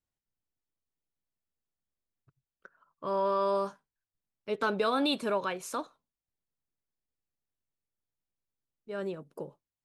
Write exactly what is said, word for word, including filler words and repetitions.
어, 일단 면이 들어가 있어? 면이 없고.